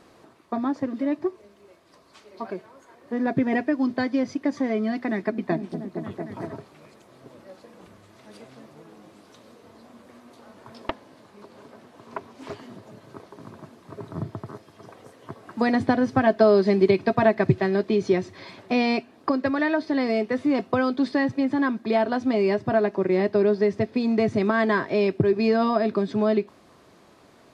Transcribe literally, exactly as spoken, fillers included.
¿Vamos a hacer un directo? Ok. Entonces, la primera pregunta, Jessica Cedeño, de Canal Capital. Buenas tardes para todos, en directo para Capital Noticias. Eh, contémosle a los televidentes si de pronto ustedes piensan ampliar las medidas para la corrida de toros de este fin de semana, eh, prohibido el consumo de licor.